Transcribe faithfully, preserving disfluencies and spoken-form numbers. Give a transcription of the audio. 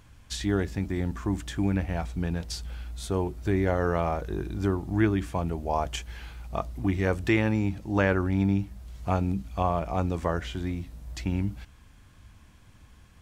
This year, I think they improved two and a half minutes, so they are uh, they're really fun to watch. Uh, we have Danny Latterini on uh, on the varsity team.